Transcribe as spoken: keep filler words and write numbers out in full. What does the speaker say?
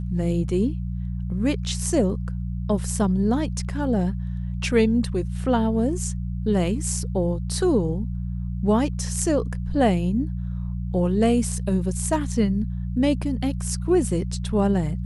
Lady, rich silk of some light colour, trimmed with flowers, lace or tulle, white silk plain, or lace over satin make an exquisite toilette.